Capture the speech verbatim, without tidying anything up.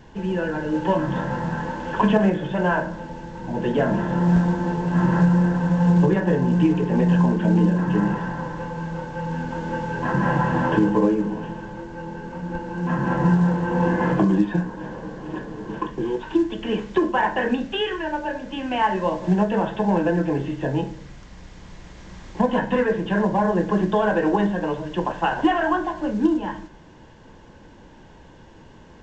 Querido Álvaro Dupont. Escúchame, Susana, como te llamas. No voy a permitir que te metas con mi familia, ¿me entiendes? Te lo prohíbo. ¿A Melissa? ¿Quién te crees tú para permitirme o no permitirme algo? ¿No te bastó con el daño que me hiciste a mí? ¿No te atreves a echarnos barro después de toda la vergüenza que nos has hecho pasar? La vergüenza fue mía.